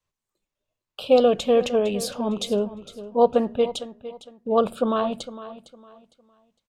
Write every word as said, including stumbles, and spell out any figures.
Kalo territory is home to open-pit wolframite.